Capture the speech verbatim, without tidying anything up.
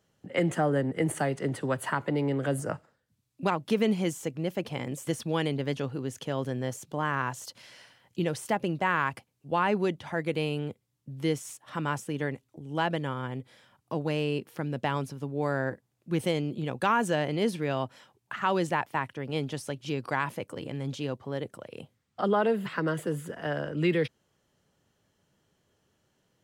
intel and insight into what's happening in Gaza. Wow, given his significance, this one individual who was killed in this blast, you know, stepping back, why would targeting this Hamas leader in Lebanon away from the bounds of the war within, you know, Gaza and Israel, how is that factoring in just like geographically and then geopolitically? A lot of Hamas's uh, leadership